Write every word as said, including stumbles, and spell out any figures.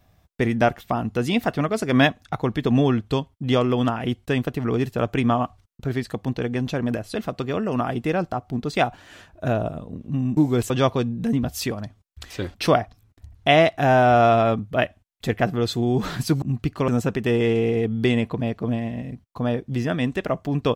per il dark fantasy. Infatti una cosa che a me ha colpito molto di Hollow Knight, infatti volevo dirtela prima, ma preferisco appunto riagganciarmi adesso, è il fatto che Hollow Knight in realtà appunto sia uh, un Google gioco d'animazione. Sì. Cioè è uh, beh, cercatevelo su, su un piccolo, non sapete bene come come visivamente, però appunto